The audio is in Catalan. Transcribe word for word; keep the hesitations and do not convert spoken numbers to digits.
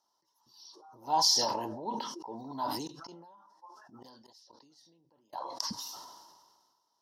Va ser rebut com una víctima del despotisme imperial.